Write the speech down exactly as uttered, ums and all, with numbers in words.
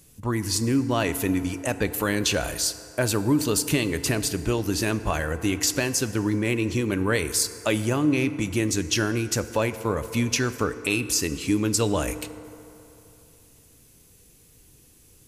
breathes new life into the epic franchise. As a ruthless king attempts to build his empire at the expense of the remaining human race, a young ape begins a journey to fight for a future for apes and humans alike.